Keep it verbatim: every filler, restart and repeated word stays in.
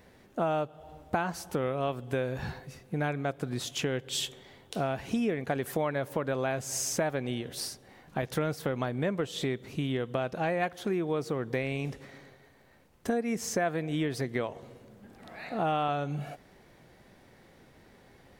uh, pastor of the United Methodist Church uh, here in California for the last seven years. I transferred my membership here, but I actually was ordained thirty-seven years ago. Um,